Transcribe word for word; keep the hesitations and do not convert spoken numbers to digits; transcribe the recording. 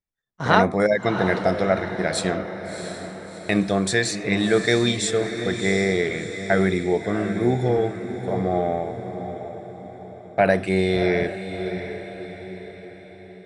pero no Ajá. podía contener tanto la respiración. Entonces, él lo que hizo fue que averiguó con un brujo como para que